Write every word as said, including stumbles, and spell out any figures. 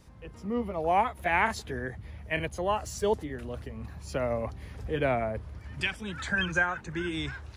It's moving a lot faster and it's a lot siltier looking. So it uh, definitely turns out to be